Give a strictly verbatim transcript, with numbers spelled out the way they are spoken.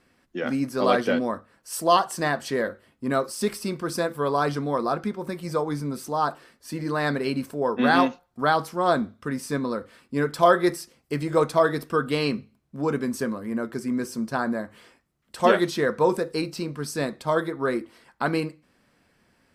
yeah, leads Elijah like Moore. Slot snap share, you know, sixteen percent for Elijah Moore. A lot of people think he's always in the slot. CeeDee Lamb at eighty-four. Mm-hmm. Route routes run, pretty similar. You know, targets, if you go targets per game, would have been similar, you know, because he missed some time there. Target yeah. share, both at eighteen percent. Target rate, I mean,